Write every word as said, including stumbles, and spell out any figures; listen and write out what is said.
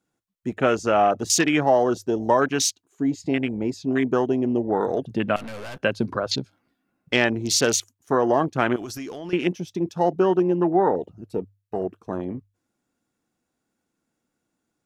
because uh, the City Hall is the largest freestanding masonry building in the world. Did not know that. That's impressive. And he says for a long time it was the only interesting tall building in the world. It's a bold claim.